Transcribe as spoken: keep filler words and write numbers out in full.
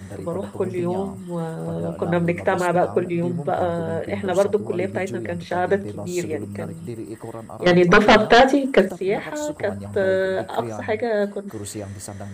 بروح داريكم كل punya يوم وكنا perjalanan بنجتمع بقى كل membersihkan يوم بقى. diumumkan begitu احنا برضو satu الكلية hari بتاعتنا tujuh yang كانش عدد adalah كبير يعني، sebelum كان menarik diri ekoran يعني Arab الدفعة Arabia بتاعتي كانت kita punya سياحة pasukan كانت yang baik di آه، أقصى Krian حاجة كنا kursi yang disandang